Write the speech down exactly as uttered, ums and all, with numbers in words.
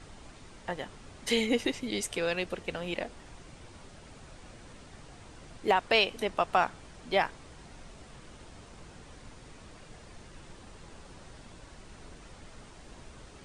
Allá. Y es que bueno, ¿y por qué no gira? La P de papá. Ya.